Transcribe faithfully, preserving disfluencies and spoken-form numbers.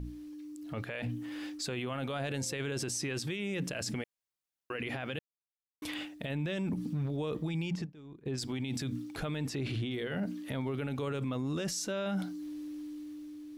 Okay, so you want to go ahead and save it as a C S V. It's asking me to already have it in. And then what we need to do is we need to come into here and we're going to go to Melissa